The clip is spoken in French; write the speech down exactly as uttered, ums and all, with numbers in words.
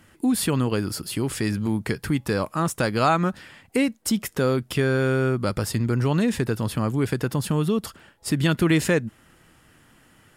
ou sur nos réseaux sociaux, Facebook, Twitter, Instagram et TikTok. Euh, bah, passez une bonne journée, faites attention à vous et faites attention aux autres. C'est bientôt les fêtes.